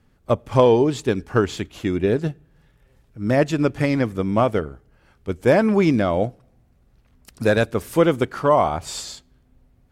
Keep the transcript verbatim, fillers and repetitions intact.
opposed and persecuted. Imagine the pain of the mother. But then we know that at the foot of the cross,